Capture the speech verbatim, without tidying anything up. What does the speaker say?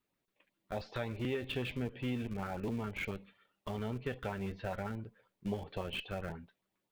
از تنگی چشم پیل معلومم شد آنان که غنی‌ترند محتاج‌ترند.